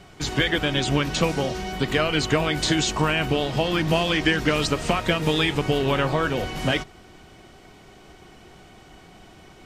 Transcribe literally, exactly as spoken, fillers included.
is bigger than his Wintobel. The goat is going to scramble. Holy moly, there goes the fuck unbelievable. What a hurdle. Make